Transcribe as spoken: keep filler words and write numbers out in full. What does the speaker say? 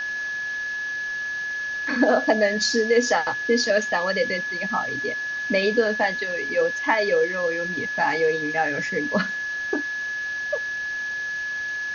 很能吃。那想那时候想，我得对自己好一点。每一顿饭就有菜有肉有米饭有饮料有水果。